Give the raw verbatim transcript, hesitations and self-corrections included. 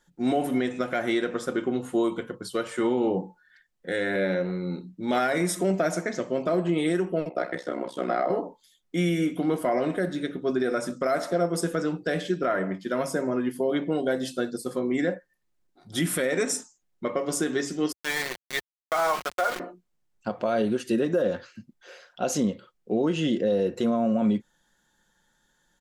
um movimento na carreira para saber como foi, o que, é que a pessoa achou. É, mas contar essa questão, contar o dinheiro, contar a questão emocional. E, como eu falo, a única dica que eu poderia dar assim, prática era você fazer um test drive, tirar uma semana de folga e ir para um lugar distante da sua família, de férias, mas para você ver se você falta, sabe? Rapaz, gostei da ideia. Assim, hoje é, tem um amigo